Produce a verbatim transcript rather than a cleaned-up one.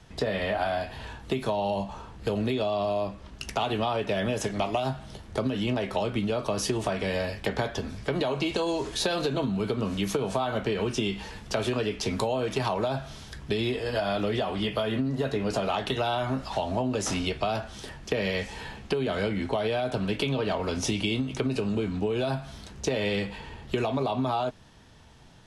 即係誒呢個用呢個打電話去訂呢個食物啦，咁啊已經係改變咗一個消費嘅嘅 pattern。咁有啲都相信都唔會咁容易恢復翻嘅，譬如好似就算個疫情過去之後咧，你誒、呃、旅遊業啊咁一定會受打擊啦，航空嘅事業啊，即係都猶有餘悸啊。同你經過郵輪事件，咁你仲會唔會咧？即係要諗一諗下。